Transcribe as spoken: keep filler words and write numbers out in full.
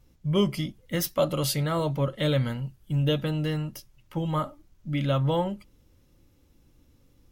Buki es patrocinado por Element, Independent, Puma, Billabong